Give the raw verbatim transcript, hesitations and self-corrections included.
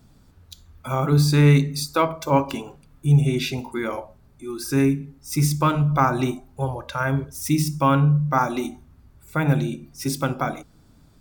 I would say stop talking in Haitian Creole. You say suspend parler. One more time. Suspend parler. Finally, suspend parler.